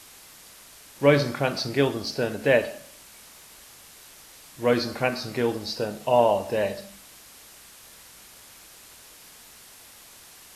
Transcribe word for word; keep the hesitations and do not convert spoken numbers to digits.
Rosencrantz and Guildenstern are dead. Rosencrantz and Guildenstern are dead.